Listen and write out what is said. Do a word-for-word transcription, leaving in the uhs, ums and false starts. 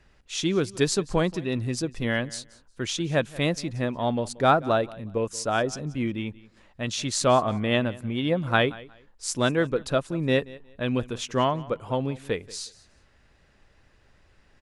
She was disappointed in his appearance, for she had fancied him almost godlike in both size and beauty, and she saw a man of medium height, slender but toughly knit, and with a strong but homely face.